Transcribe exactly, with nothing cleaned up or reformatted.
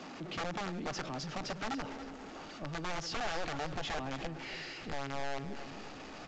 en kæmpe interesse for at tage billeder. Og hun har været så mange gange på Jamaica.